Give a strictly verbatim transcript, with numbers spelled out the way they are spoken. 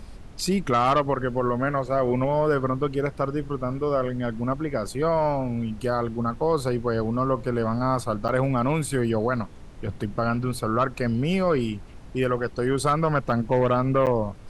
Sí, claro, porque por lo menos, o sea, uno de pronto quiere estar disfrutando de al- en alguna aplicación y que alguna cosa y pues uno lo que le van a saltar es un anuncio y yo, bueno, yo estoy pagando un celular que es mío y, y de lo que estoy usando me están cobrando